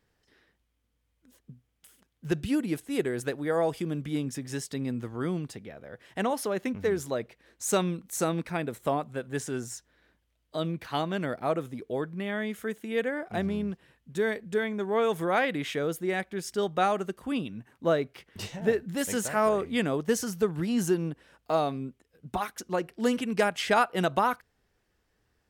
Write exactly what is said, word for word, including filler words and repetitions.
the beauty of theater is that we are all human beings existing in the room together. And also I think mm-hmm. there's like some some kind of thought that this is uncommon or out of the ordinary for theater. Mm-hmm. I mean, dur- during the Royal Variety shows, the actors still bow to the Queen. Like yeah, th- this exactly. is how, you know, this is the reason um box like Lincoln got shot in a box.